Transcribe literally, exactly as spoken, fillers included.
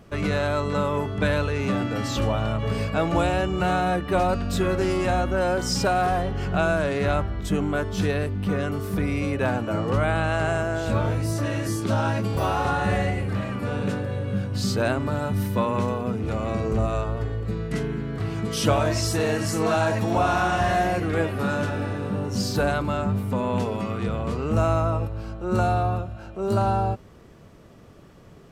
A yellow belly and I swam, and when I got to the other side, I up to my chicken feet and I ran. Choices like white river, semaphore your love. Choices like white river, semaphore your love, love, love.